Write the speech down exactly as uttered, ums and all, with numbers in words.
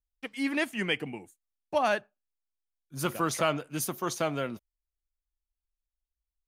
even if you make a move. But this is the first try. time. This is the first time they're in the